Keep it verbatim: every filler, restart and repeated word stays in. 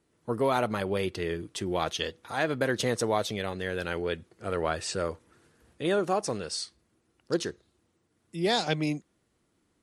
or go out of my way to to watch it. I have a better chance of watching it on there than I would otherwise. So, any other thoughts on this, Richard? Yeah, I mean,